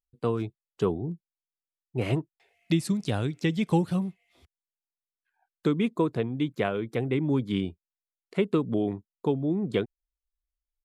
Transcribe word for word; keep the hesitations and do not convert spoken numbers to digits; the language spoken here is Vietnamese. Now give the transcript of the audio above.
Tôi rủ. Ngạn, đi xuống chợ chơi với cô không? Tôi biết cô Thịnh đi chợ chẳng để mua gì. Thấy tôi buồn, cô muốn dẫn